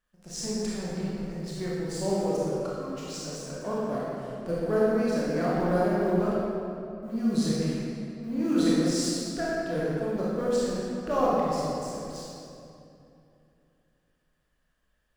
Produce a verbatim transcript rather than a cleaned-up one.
At the same time, he in spirit and soul was the consciousness that outline the reveries and the operatic movement. Music, music, the spectre from the bursting dog songs.